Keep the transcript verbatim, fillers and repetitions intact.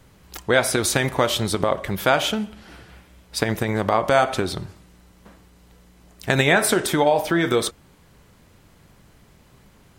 We ask those same questions about confession, same thing about baptism. And the answer to all three of those